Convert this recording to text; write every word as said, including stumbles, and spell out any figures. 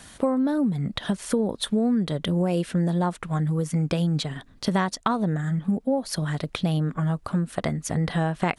For a moment her thoughts wandered away from the loved one who was in danger to that other man who also had a claim on her confidence and her affection.